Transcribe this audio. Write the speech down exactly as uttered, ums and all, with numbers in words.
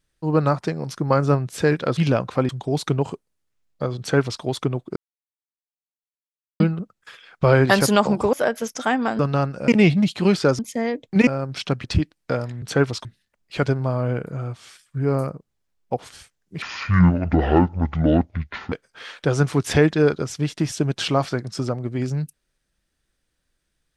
darüber nachdenken, uns gemeinsam ein Zelt, also Villa, quasi groß genug, also ein Zelt, was groß genug ist, weil ich Kannst du habe noch ein auch, größer als das Dreimann sondern, äh, nee, nee, nicht größer, also Zelt? nee, ähm, Stabilität, ähm, Zelt, was, ich hatte mal äh, früher auch, ich, Viel unterhalten mit Leuten, die da sind wohl Zelte das Wichtigste mit Schlafsäcken zusammen gewesen.